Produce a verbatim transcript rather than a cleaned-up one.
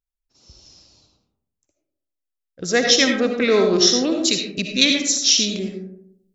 Зачем выплевываешь лунтик и перец чили?